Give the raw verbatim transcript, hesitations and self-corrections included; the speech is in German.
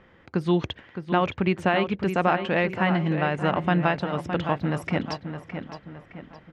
gesucht. Laut Polizei gibt es aber aktuell keine Hinweise auf ein weiteres betroffenes Kind.